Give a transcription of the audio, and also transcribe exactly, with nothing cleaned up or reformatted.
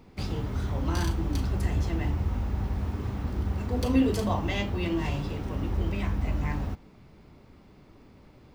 เพลงเขามากเข้าใจใช่ไหมกูก็ไม่รู้จะบอกแม่กูยังไงเหตุผลที่กูไม่อยากแต่งงาน